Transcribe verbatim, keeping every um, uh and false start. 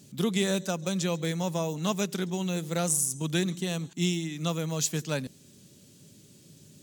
Drugi etap będzie obejmował nowe trybuny wraz z budynkiem i nowym oświetleniem.